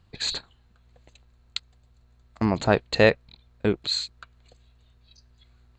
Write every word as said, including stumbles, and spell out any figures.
Next, I'm gonna type tech. Oops.